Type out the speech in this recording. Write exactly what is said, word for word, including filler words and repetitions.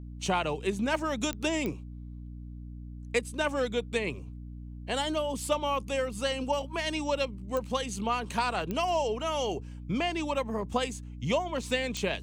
Chado, is never a good thing. It's never a good thing. And I know some out there are saying, well, Manny would have replaced Moncada. No, no. Manny would have replaced Yolmer Sanchez.